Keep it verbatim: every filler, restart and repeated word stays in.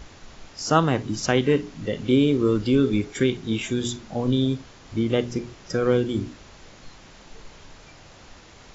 Some have decided that they will deal with trade issues only bilaterally.